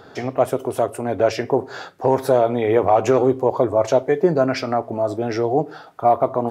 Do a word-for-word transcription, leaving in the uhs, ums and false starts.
Շինգոպասիոտ կուսակցությունների դաշինքով փորձանի եւ հաջողվի փոխել վարչապետին, դա նշանակում ազգային ժողովում քաղաքական